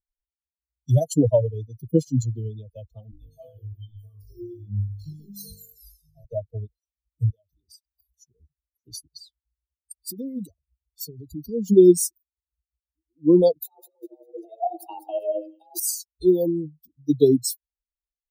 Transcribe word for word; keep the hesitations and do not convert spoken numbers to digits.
the actual holiday that the Christians are doing at that time. At that point, and that is actual Christmas. So there you go. So the conclusion is, we're not, and the dates